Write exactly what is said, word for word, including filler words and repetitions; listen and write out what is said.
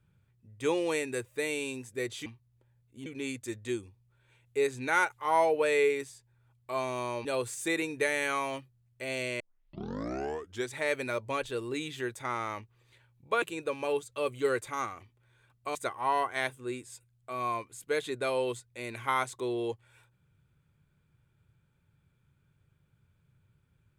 doing the things that you you need to do. It's not always um, you know, sitting down and just having a bunch of leisure time, but making the most of your time. Um, to all athletes, um, especially those in high school,